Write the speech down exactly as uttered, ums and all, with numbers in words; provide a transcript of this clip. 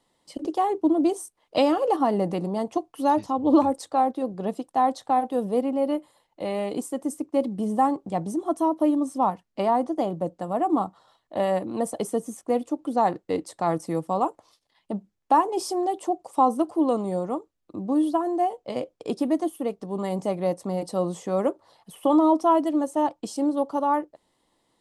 Şimdi gel bunu biz A I ile halledelim. Yani çok güzel Kesinlikle. tablolar çıkartıyor, grafikler çıkartıyor, verileri, e, istatistikleri bizden, ya bizim hata payımız var. A I'da da elbette var ama e, mesela istatistikleri çok güzel e, çıkartıyor falan. E, Ben işimde çok fazla kullanıyorum. Bu yüzden de e, ekibe de sürekli bunu entegre etmeye çalışıyorum. Son altı aydır mesela işimiz o kadar